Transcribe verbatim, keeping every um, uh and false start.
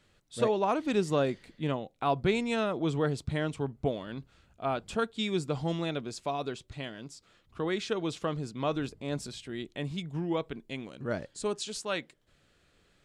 So right. a lot of it is like, you know, Albania was where his parents were born. Uh, Turkey was the homeland of his father's parents. Croatia was from his mother's ancestry, and he grew up in England. Right. So it's just like,